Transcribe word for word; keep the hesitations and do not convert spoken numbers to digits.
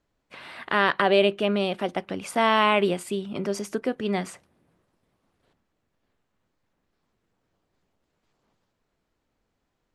a, a ver qué me falta actualizar y así. Entonces, ¿tú qué opinas?